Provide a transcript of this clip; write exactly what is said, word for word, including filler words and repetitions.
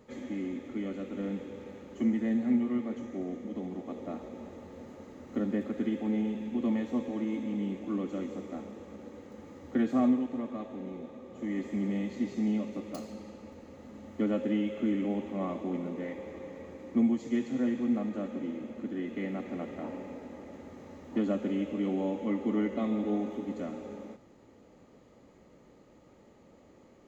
그 여자들은 준비된 향료를 가지고 무덤으로 갔다. 그런데 그들이 보니 무덤에서 돌이 이미 굴러져 있었다. 그래서 안으로 들어가 보니 주 예수님의 시신이 없었다. 여자들이 그 일로 당황하고 있는데 눈부시게 차려입은 남자들이 그들에게 나타났다. 여자들이 두려워 얼굴을 땅으로 숙이자